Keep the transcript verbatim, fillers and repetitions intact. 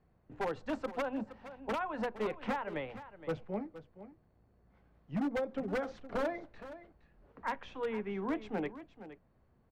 Force discipline. When I was at the academy. West Point? West Point? You went to West Point? Actually, the Richmond.